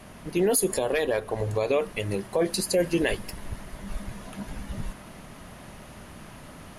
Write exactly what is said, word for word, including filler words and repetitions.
Continuó su carrera como jugador en el Colchester United.